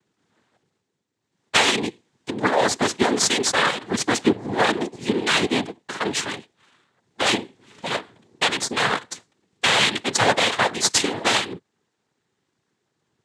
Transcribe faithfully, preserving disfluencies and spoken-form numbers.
It's not. It's all about this team.